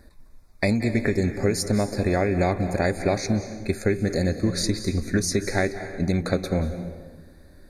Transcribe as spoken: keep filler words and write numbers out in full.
Eingewickelt in Polstermaterial lagen drei Flaschen, gefüllt mit einer durchsichtigen Flüssigkeit, in dem Karton.